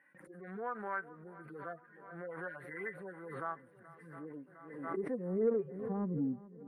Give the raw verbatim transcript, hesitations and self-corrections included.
The more and more the movie goes on, the more I realize there is no real drama. This is really, really comedy.